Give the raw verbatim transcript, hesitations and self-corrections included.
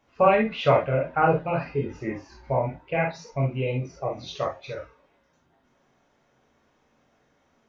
Five shorter alpha helices form caps on the ends of the structure.